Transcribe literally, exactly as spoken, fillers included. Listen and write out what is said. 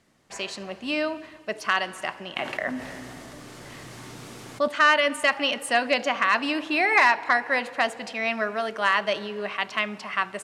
Conversation with you, with Tad and Stephanie Edgar. Well, Tad and Stephanie, it's so good to have you here at Park Ridge Presbyterian. We're really glad that you had time to have this